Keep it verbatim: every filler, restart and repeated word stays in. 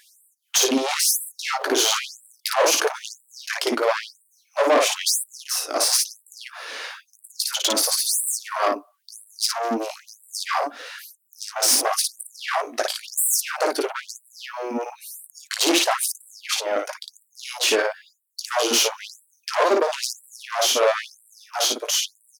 Czyli jest tak, że troszkę takiego, no właśnie, asystenta, które często stosują takie zdjęcia, które gdzieś tam właśnie takie zdjęcie twarzy, że trochę bardziej nasze, nasze potrzeby,